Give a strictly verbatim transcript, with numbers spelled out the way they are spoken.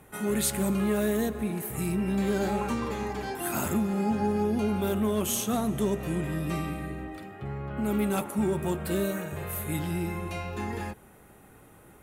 Χωρίς καμιά επιθυμία, χαρούμενος σαν το πουλί, να μην ακούω ποτέ φιλί.